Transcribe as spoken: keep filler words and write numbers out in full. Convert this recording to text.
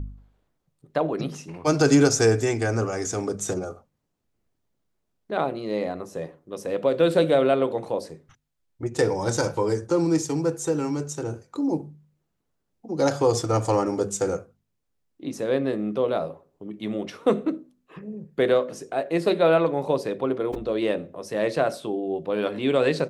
Está buenísimo. ¿Cuántos libros se tienen que vender para que sea un bestseller? No, ni idea, no sé. No sé. Después de todo eso hay que hablarlo con José. ¿Viste? Como esa, porque todo el mundo dice un bestseller, un bestseller. ¿Cómo, cómo carajo se transforma en un bestseller? Y se venden en todo lado. Y mucho. Pero a- eso hay que hablarlo con José. Después le pregunto bien. O sea, ella, su, por los libros de ella